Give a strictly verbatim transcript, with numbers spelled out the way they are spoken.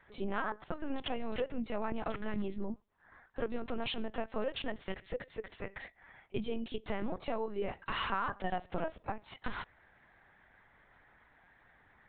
godzina, co wyznaczają rytm działania organizmu. Robią to nasze metaforyczne cyk, cyk, cyk, cyk. I dzięki temu ciało wie, aha, teraz pora spać. Aha.